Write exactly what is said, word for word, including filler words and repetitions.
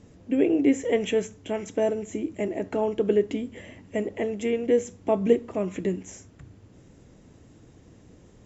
Doing this ensures transparency and accountability and engenders public confidence.